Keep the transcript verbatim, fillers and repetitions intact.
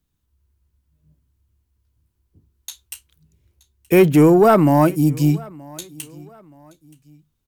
Ejò wà mọ́ igi